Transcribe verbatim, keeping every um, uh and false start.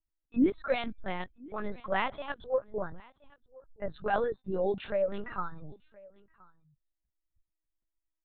In this grand plan, one is glad to have Dwarf One, as well as the old trailing pines.